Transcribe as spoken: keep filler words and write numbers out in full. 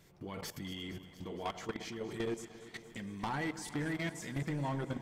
what the the watch ratio is. In my experience, anything longer than